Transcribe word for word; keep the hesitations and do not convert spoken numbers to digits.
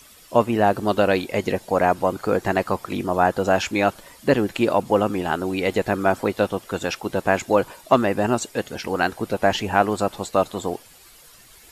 A világ madarai egyre korábban költenek a klímaváltozás miatt, derült ki abból a Milánói Egyetemben folytatott közös kutatásból, amelyben az Eötvös Loránd kutatási hálózathoz tartozó